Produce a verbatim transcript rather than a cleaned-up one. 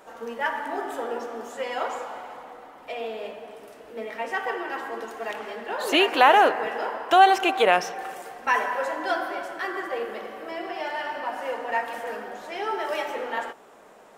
Cuidad mucho los museos. Eh, ¿Me dejáis hacerme unas fotos por aquí dentro? Sí, claro. Todas las que quieras. Vale, pues entonces, antes de irme, me voy a dar un paseo por aquí por el museo, me voy a hacer unas